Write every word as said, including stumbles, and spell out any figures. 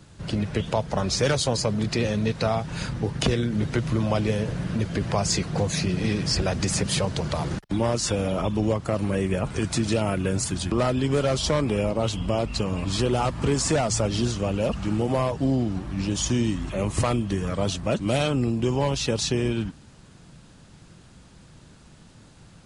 Qui ne peut pas prendre ses responsabilités, un État auquel le peuple malien ne peut pas se confier. Et c'est la déception totale. Moi, c'est Aboubakar Maïga, étudiant à l'Institut. La libération de Rajbat, je l'ai appréciée à sa juste valeur du moment où je suis un fan de Rajbat. Mais nous devons chercher